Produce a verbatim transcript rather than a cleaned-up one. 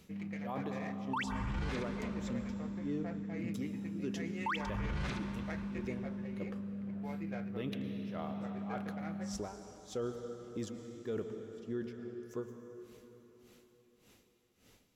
Job descriptions, the right person, you get the tools to help you implement them. LinkedIn.com slash serve is go to post your job for